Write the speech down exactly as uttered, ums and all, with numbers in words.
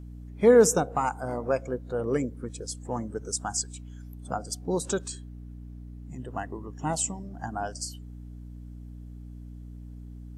Here is that uh, Wakelet uh, link which is flowing with this message. So I'll just post it into my Google Classroom, and I'll just